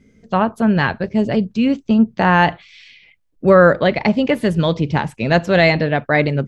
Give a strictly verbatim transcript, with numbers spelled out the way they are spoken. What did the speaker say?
thoughts on that, because I do think that we're like, I think it says multitasking. That's what I ended up writing the